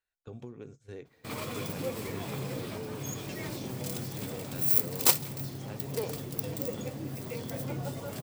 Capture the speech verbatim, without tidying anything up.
검붉은색 사진을